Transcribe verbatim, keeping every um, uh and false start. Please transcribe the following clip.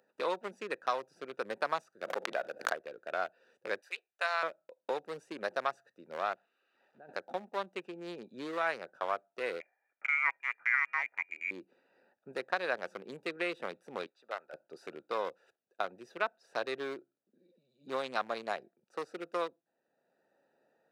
で、オープンシーで買おうとするとメタマスクがポピュラーだって書いてあるから、だからツイッター、オープンシー、メタマスクっていうのは、なんか根本的に ユーアイ が変わって、で、彼らがそのインテグレーションをいつも一番だとすると、あのディスラプトされる要因があんまりない。そうすると、